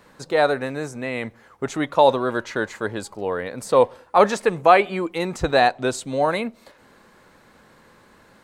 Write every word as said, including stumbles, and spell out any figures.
is gathered in his name, which we call the River Church for his glory. And so I would just invite you into that this morning.